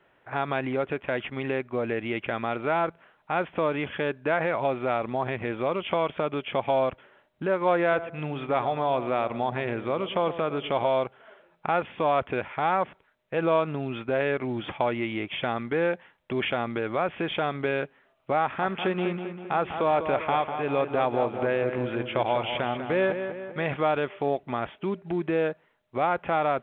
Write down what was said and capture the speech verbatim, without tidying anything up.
عملیات تکمیل گالری کمرزرد از تاریخ ده آذر ماه هزار و چهارصد و چهار لغایت نوزدهم آذر ماه هزار و چهارصد و چهار از ساعت هفت الی نوزده روزهای یک شنبه، دوشنبه و سه شنبه و همچنین از ساعت هفت الی دوازده روز چهارشنبه محور فوق مسدود بوده و تردد